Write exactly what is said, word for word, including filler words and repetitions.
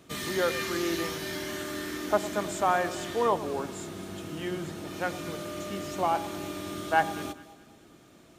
We are creating custom-sized spoil boards to use in conjunction with the T-slot vacuum.